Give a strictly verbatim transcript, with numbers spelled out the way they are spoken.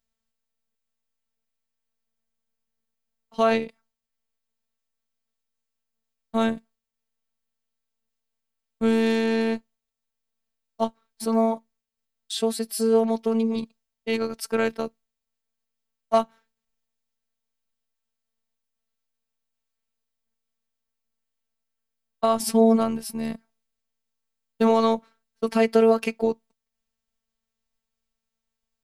はい。はい。へえ。あ、その小説をもとにみ映画が作られた。あ、あ、そうなんですね。でもあの、そのタイトルは結構